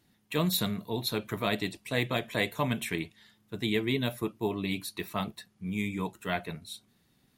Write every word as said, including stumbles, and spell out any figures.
Johnson also provided play-by-play commentary for the Arena Football League's defunct New York Dragons.